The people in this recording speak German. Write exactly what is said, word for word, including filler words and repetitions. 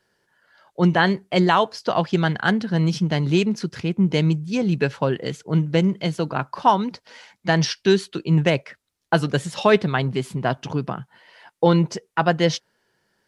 Und dann erlaubst du auch jemand anderen nicht in dein Leben zu treten, der mit dir liebevoll ist. Und wenn er sogar kommt, dann stößt du ihn weg. Also das ist heute mein Wissen darüber. Und aber der